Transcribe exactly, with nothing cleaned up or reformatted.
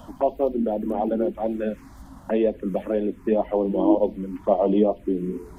خاصة بعد ما أعلنت عن هيئة البحرين للسياحة والمعارض من فعاليات في